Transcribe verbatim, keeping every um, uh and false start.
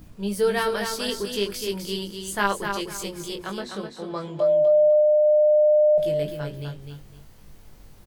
ꯃꯤꯖꯣꯔꯥꯝ ꯑꯁꯤ ꯎꯆꯦꯛꯁꯤꯡꯒꯤ, ꯁꯥ ꯎꯆꯦꯛꯁꯤꯡꯒꯤ ꯑꯃꯁꯨꯡ ꯎꯃꯪꯒꯤ ꯂꯩꯐꯝꯅꯤ꯫